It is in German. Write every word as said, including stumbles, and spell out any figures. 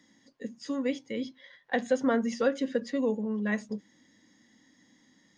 Ist zu wichtig, als dass man sich solche Verzögerungen leisten